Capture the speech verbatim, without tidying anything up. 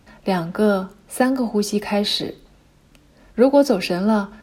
两个、三个呼吸开始。如果走神了，